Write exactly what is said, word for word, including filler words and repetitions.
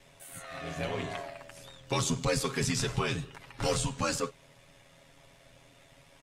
Desde hoy. Por supuesto que sí se puede. Por supuesto.